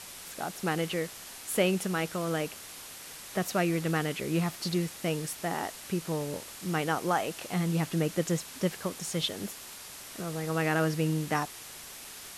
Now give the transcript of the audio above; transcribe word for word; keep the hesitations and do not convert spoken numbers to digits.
Scott's manager, saying to Michael, like, that's why you're the manager. You have to do things that people might not like, and you have to make the dis- difficult decisions. And I was like, oh my god, I was being that